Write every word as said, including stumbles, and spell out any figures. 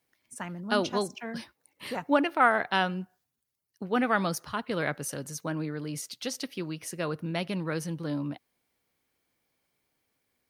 Simon Winchester. Oh, well, yeah. One of our um, one of our most popular episodes is one we released just a few weeks ago with Megan Rosenblum.